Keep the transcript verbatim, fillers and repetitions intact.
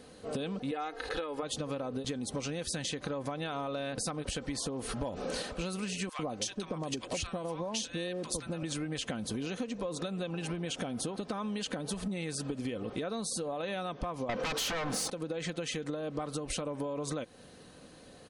tym, jak kreować nowe rady dzielnic. Może nie w sensie kreowania, ale samych przepisów, bo proszę zwrócić uwagę, czy to ma być obszarowo, czy pod względem liczby mieszkańców. Jeżeli chodzi pod względem liczby mieszkańców, to tam mieszkańców nie jest zbyt wielu. Jadąc z Aleja Jana Pawła, patrząc, to wydaje się to osiedle bardzo obszarowo rozległe.